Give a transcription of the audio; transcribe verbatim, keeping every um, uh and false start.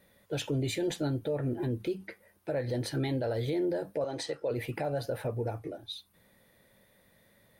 Les condicions d'entorn antic per al llançament de l'agenda poden ser qualificades de favorables.